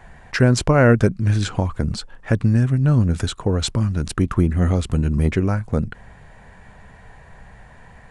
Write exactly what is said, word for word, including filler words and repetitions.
transpired that Missus Hawkins had never known of this correspondence between her husband and Major Lackland.